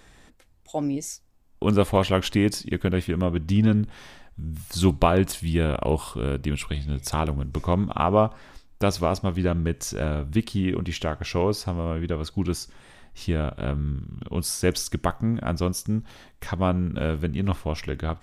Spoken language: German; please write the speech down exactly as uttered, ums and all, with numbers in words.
Promis. Unser Vorschlag steht, ihr könnt euch wie immer bedienen, sobald wir auch äh, dementsprechende Zahlungen bekommen. Aber das war es mal wieder mit äh, Vicky und die starke Shows. Haben wir mal wieder was Gutes hier ähm, uns selbst gebacken. Ansonsten kann man, äh, wenn ihr noch Vorschläge habt,